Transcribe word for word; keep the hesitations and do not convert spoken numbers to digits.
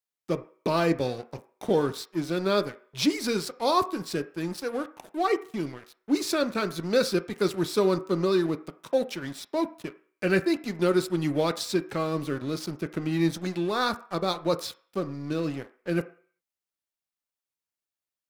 The Bible, of course, is another. Jesus often said things that were quite humorous. We sometimes miss it because we're so unfamiliar with the culture he spoke to. And I think you've noticed when you watch sitcoms or listen to comedians, we laugh about what's familiar. And if